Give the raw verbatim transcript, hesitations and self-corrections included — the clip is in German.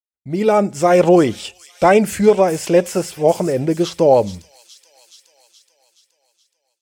Milan, sei ruhig. Dein Führer ist letztes Wochenende gestorben.